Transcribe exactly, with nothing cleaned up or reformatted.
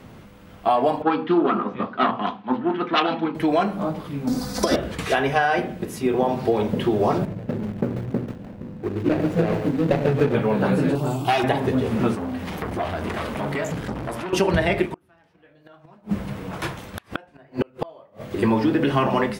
اه واحد فاصلة واحد واحد قصدك. اه اه مضبوط بيطلع واحد فاصلة واحد واحد. اه تقريبا. طيب يعني هاي بتصير واحد فاصلة واحد واحد تحت الجبل. هاي تحت الجبل تطلع هذه. اوكي مضبوط شغلنا هيك. الكل فاهم شو اللي عملناه هون؟ اثبتنا انه الباور اللي موجوده بالهارمونكس